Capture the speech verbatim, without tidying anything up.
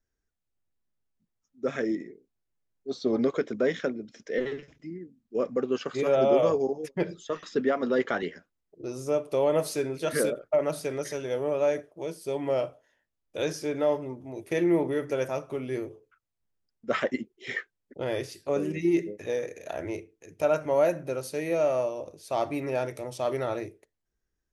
ده حقيقي. بص، والنكت البايخة اللي بتتقال دي برضه شخص واحد اللي بيقولها، اه وهو شخص بيعمل لايك عليها. بالظبط، هو نفس الشخص ده، نفس الناس اللي بيعملوا لايك، بص هما تحس ان هو م- فيلم وبيفضل يتعاد كل يوم. ده حقيقي. ماشي، قول طيب. لي آه، يعني ثلاث مواد دراسية صعبين، يعني كانوا صعبين عليك.